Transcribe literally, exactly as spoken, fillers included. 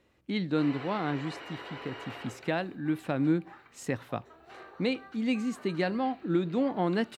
Il donne droit à un justificatif fiscal, le fameux CERFA. Mais il existe également le don en nature.